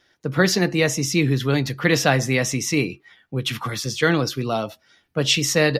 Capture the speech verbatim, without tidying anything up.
the person at the S E C who's willing to criticize the S E C, which of course as journalists we love. But she said,